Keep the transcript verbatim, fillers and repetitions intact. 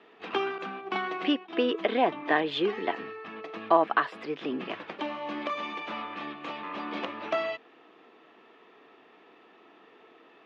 Pippi räddar julen av Astrid Lindgren.